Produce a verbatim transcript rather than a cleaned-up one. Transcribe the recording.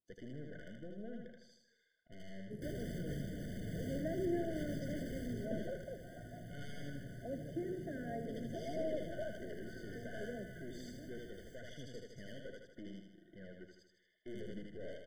sticking around, you'll notice. And the other thing, our kids are, is that there's the freshness of talent that's being, you know, that's able to be brought